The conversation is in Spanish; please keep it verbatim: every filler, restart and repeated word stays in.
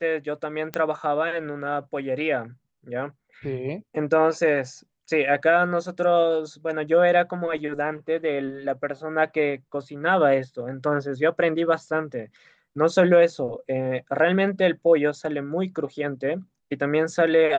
antes yo también trabajaba en una pollería, ¿ya? Sí. Entonces, sí, acá nosotros, bueno, yo era como ayudante de la persona que cocinaba esto, entonces yo aprendí bastante. No solo eso, eh, realmente el pollo sale muy crujiente y también sale